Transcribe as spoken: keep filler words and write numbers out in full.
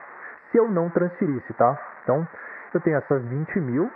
se eu não transferisse, tá? Então, eu tenho essas vinte mil,